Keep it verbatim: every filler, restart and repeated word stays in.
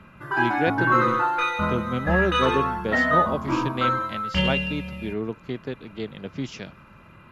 Regrettably, the Memorial Garden bears no official name and is likely to be relocated again in the future.